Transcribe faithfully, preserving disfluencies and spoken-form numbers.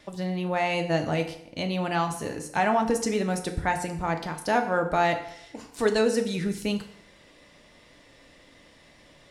in any way that like anyone else is. I don't want this to be the most depressing podcast ever, but for those of you who think